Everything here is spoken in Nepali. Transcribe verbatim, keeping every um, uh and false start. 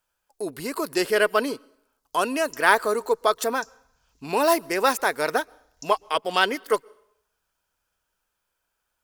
उभिएको देखेर पनि अन्य ग्राहकहरूको पक्षमा मलाई बेवास्ता गर्दा म अपमानित र